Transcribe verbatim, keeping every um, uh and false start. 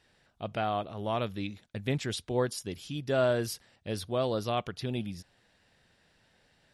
about a lot of the adventure sports that he does, as well as opportunities.